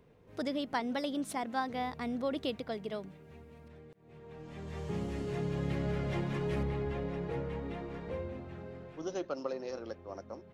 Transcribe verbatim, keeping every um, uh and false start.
புதுகை பண்பலையின் சார்பாக அன்போடு கேட்டுக்கொள்கிறோம். புதுகை பண்பலை நேயர்களுக்கு வணக்கம்.